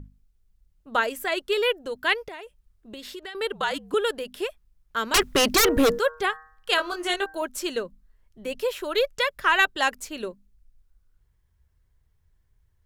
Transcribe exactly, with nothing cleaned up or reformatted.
বাইসাইকেলের দোকানটায় বেশি দামের বাইকগুলো দেখে আমার পেটের ভেতরটা কেমন যেন করছিল। দেখে শরীরটা খারাপ লাগছিল।